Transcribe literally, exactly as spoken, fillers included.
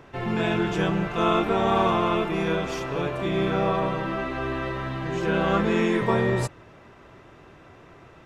Meldžiam tave viešpatie, žemėj vaisių.